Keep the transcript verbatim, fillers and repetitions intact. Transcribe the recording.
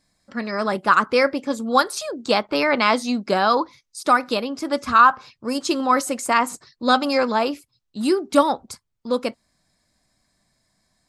entrepreneur like got there, because once you get there and as you go, start getting to the top, reaching more success, loving your life, you don't look at